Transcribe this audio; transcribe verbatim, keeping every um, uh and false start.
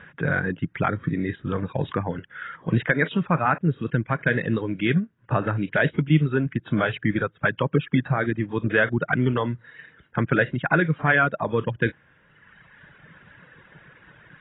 der, die Planung für die nächste Saison rausgehauen. Und ich kann jetzt schon verraten, es wird ein paar kleine Änderungen geben, ein paar Sachen, die gleich geblieben sind, wie zum Beispiel wieder zwei Doppelspieltage, die wurden sehr gut angenommen, haben vielleicht nicht alle gefeiert, aber doch der